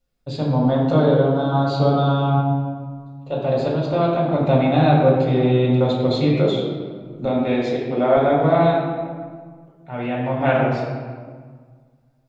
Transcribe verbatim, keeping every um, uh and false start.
ese momento era una zona que al parecer no estaba tan contaminada porque en los pocitos donde circulaba el agua habían mojarras.